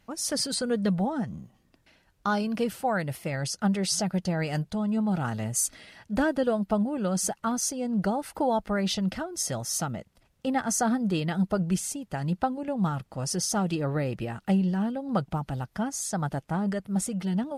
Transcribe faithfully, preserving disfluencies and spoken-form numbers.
o sa susunod na buwan. Ayon kay Foreign Affairs Undersecretary Antonio Morales, dadalo ang Pangulo sa ASEAN Gulf Cooperation Council Summit. Inaasahan din na ang pagbisita ni Pangulong Marcos sa Saudi Arabia ay lalong magpapalakas sa matatag at masiglanang